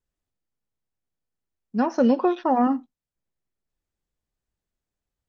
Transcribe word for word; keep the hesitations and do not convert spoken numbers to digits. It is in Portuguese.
Nossa, nunca ouvi falar.